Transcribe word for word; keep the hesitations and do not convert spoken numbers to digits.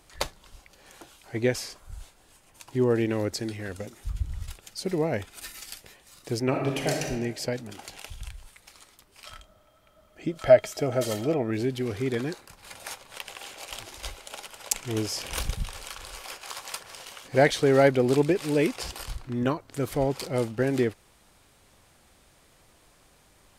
I guess you already know what's in here, but so do I. It does not detract from the excitement. Heat pack still has a little residual heat in it. It was, it actually arrived a little bit late, not the fault of Brandy of